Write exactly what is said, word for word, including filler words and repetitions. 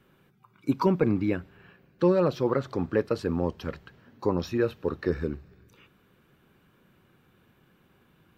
y comprendía todas las obras completas de Mozart, conocidas por Köchel.